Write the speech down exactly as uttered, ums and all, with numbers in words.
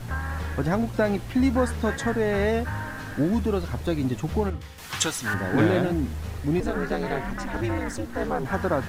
어제 한국당이 필리버스터 철회에 오후 들어서 갑자기 이제 조건을 붙였습니다. 네. 원래는 문희상 회장이랑 같이 합의했을 때만 하더라도